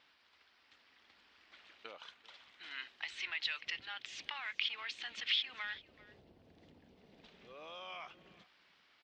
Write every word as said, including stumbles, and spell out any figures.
Ugh. Hmm, I see my joke did not spark your sense of humor. Ugh.